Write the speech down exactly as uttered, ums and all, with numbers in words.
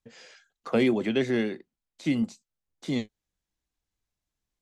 可以，我觉得是近近